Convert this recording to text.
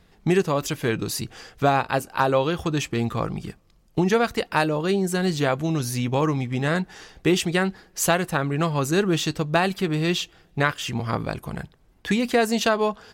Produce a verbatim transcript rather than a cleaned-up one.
میره تئاتر فردوسی و از علاقه خودش به این کار میگه. اونجا وقتی علاقه این زن جوون و زیبا رو میبینن بهش میگن سر تمرینا حاضر بشه تا بلکه بهش نقشی محول کنن. تو یکی از این شبا